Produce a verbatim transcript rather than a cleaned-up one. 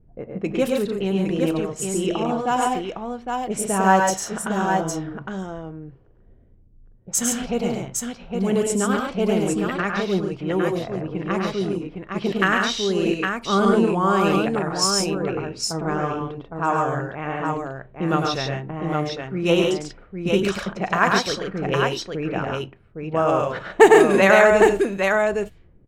the gift within being able to see all of that, see all of that is that it's not um, it's not hidden. It's not hidden. When it's not hidden, we can actually deal with it. We can actually we can actually unwind our stories around power and emotion, emotion, create, create to actually create freedom. Whoa, there are the there are the